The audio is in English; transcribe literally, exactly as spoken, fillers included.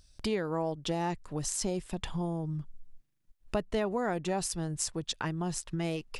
Dear old Jack was safe at home. But there were adjustments which I must make.